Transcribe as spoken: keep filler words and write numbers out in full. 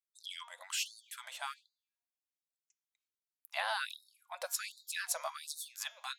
Die Übergangsstudie für mich haben? Ja, unterzeichnet seltsamerweise von Simba